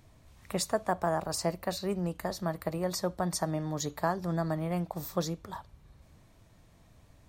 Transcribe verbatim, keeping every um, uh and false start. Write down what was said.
Aquesta etapa de recerques rítmiques marcaria el seu pensament musical d'una manera inconfusible.